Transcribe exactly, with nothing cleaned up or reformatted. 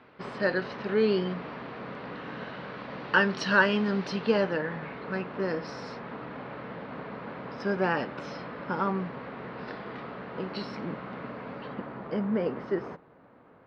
set of three. I'm tying them together like this so that um, it just it makes this